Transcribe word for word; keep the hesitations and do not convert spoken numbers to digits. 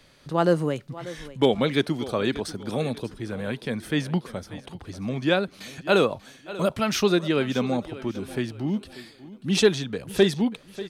Dois l'avouer. Bon, malgré tout, vous travaillez pour cette grande entreprise américaine, Facebook, enfin, c'est une entreprise mondiale. Alors, on a plein de choses à dire, évidemment, à propos de Facebook. Michel Gilbert, Facebook,